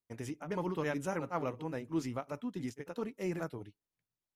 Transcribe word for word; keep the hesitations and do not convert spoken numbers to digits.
Abbiamo voluto realizzare una tavola rotonda inclusiva da tutti gli spettatori e i relatori.